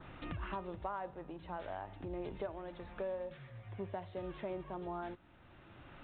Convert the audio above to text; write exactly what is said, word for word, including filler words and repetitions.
have a vibe with each other. You know, you don't want to just go to the session, train someone.